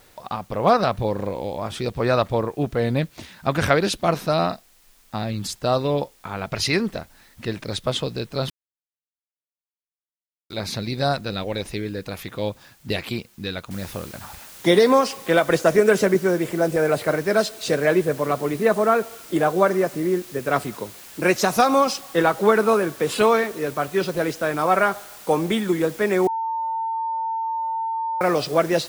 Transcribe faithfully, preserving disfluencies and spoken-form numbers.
aprobada por o ha sido apoyada por U P N, aunque Javier Esparza ha instado a la presidenta que el traspaso de trans la salida de la Guardia Civil de Tráfico de aquí, de la Comunidad Foral de Navarra. Queremos que la prestación del servicio de vigilancia de las carreteras se realice por la Policía Foral y la Guardia Civil de Tráfico. Rechazamos el acuerdo del P S O E y del Partido Socialista de Navarra con Bildu y el P N V para los guardias